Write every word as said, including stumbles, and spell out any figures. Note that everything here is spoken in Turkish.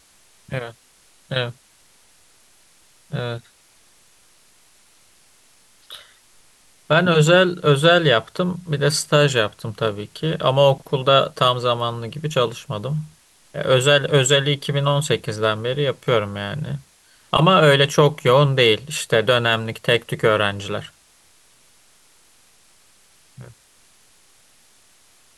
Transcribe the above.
Evet. Evet. Evet. Ben özel özel yaptım. Bir de staj yaptım tabii ki. Ama okulda tam zamanlı gibi çalışmadım. E, Özel özeli iki bin on sekizden beri yapıyorum yani. Ama öyle çok yoğun değil. İşte dönemlik tek tük öğrenciler.